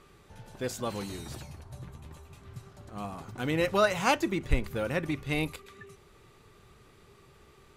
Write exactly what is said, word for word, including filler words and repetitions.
this level used. Oh, I mean, it, well, it had to be pink, though. It had to be pink.